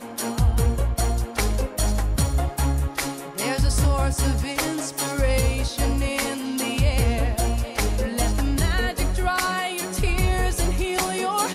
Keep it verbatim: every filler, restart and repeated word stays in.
There's a source of inspiration in the air. Let the magic dry your tears and heal your